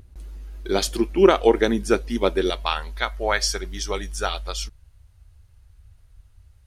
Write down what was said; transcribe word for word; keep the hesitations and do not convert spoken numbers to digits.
La struttura organizzativa della banca può essere visualizzata sul